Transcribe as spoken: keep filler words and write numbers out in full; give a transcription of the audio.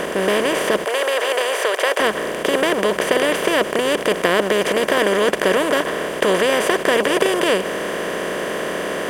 मैंने सपने में भी नहीं सोचा था कि मैं बुक सेलर से अपनी एक किताब बेचने का अनुरोध करूंगा तो वे ऐसा कर भी देंगे।